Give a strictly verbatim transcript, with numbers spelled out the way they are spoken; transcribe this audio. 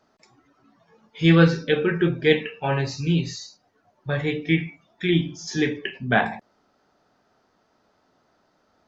He was able to get on his knees, but he quickly slipped back.